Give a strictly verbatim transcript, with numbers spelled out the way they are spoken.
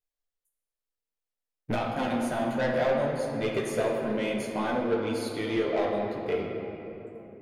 Not counting soundtrack albums, Naked Self remains final release studio album to date.